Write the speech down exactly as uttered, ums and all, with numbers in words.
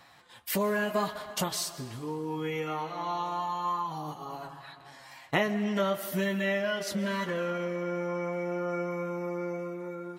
Forever trusting who we are, and nothing else matters.